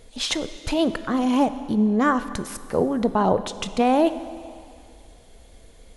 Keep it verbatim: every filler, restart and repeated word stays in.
I should think I had enough to scold about today.